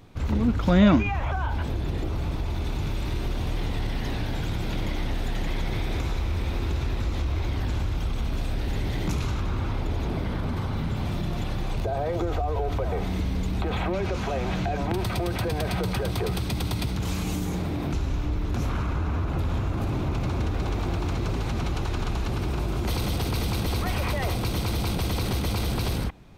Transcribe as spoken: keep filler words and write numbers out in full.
What a clown. The hangars are opening. Destroy the planes and move towards the next objective.